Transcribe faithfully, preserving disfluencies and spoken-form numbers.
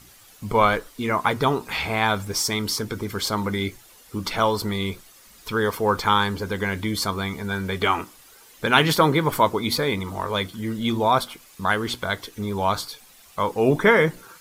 But, you know, I don't have the same sympathy for somebody who tells me three or four times that they're going to do something and then they don't. Then I just don't give a fuck what you say anymore. Like, you you lost my respect and you lost, oh, okay,